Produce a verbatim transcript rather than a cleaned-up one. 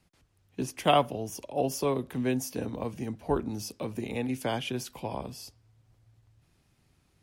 His travels also convinced him of the importance of the anti-fascist cause.